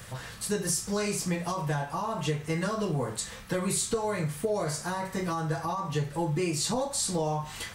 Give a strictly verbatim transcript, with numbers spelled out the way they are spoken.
to the displacement of that object. In other words, the restoring force acting on the object obeys Hooke's law